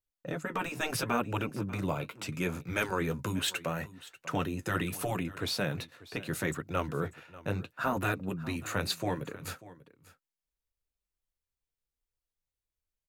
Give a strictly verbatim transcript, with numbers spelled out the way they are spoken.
Everybody thinks about what it would be like to give memory a boost by twenty, thirty, forty percent, pick your favorite number, and how that would be transformative.